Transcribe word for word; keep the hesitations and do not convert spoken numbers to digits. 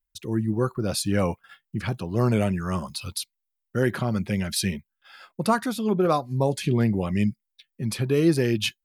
or you work with S E O, you've had to learn it on your own. So it's a very common thing I've seen. We'll talk to us a little bit about multilingual. I mean, in today's age,